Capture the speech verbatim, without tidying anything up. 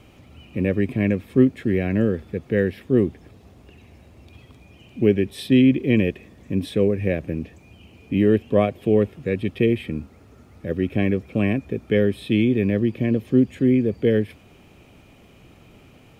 and every kind of fruit tree on earth that bears fruit, with its seed in it. And so it happened. The earth brought forth vegetation, every kind of plant that bears seed, and every kind of fruit tree that bears